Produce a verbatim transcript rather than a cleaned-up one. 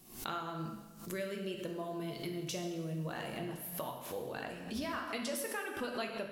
um, really meet the moment in a genuine way and a thoughtful way. Yeah, and just to kind of put like the